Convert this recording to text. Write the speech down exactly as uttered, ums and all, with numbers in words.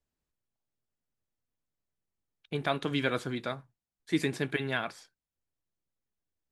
E intanto vive la sua vita. Sì, senza impegnarsi.